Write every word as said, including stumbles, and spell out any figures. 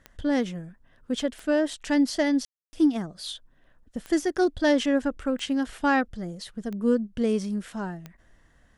pleasure, which at first transcends anything else, the physical pleasure of approaching a fireplace with a good blazing fire.